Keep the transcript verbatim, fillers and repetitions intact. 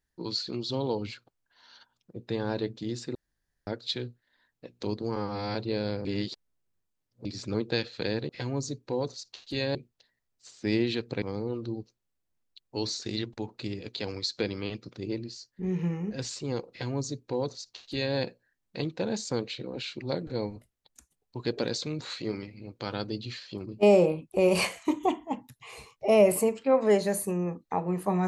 fosse um zoológico. Aí tem a área aqui, sei lá, láctea, é toda uma área verde, eles não interferem. É umas hipóteses que é, seja prevando, ou seja, porque aqui é um experimento deles. É Uhum. assim, é é umas hipóteses que é, é interessante, eu acho legal, porque parece um filme, uma parada aí de filme. É, é, é, sempre que eu vejo, assim, alguma informação